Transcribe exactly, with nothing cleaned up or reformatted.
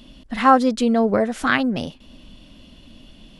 But how did you know where to find me?